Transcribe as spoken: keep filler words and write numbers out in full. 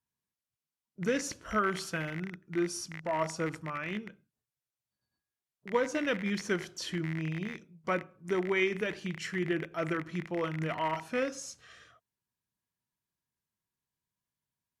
this person, this boss of mine, wasn't abusive to me, but the way that he treated other people in the office